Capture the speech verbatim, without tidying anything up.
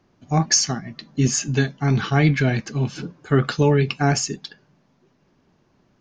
Oxide is the anhydride of perchloric acid.